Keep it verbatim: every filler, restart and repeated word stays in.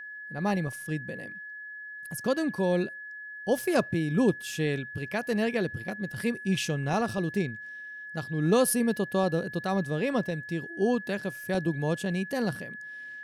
למה אני מפריד ביניהם? אז קודם כל, אופי הפעילות של פריקת אנרגיה לפריקת מתחים היא שונה לחלוטין. אנחנו לא עושים את, אותו, את אותם הדברים, אתם תראו תכף לפי הדוגמאות שאני אתן לכם.